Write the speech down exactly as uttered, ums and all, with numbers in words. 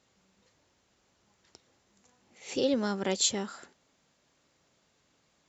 фильмы о врачах